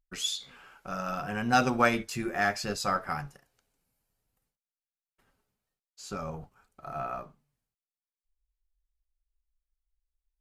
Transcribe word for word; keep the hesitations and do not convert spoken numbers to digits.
uh, and another way to access our content. So, uh,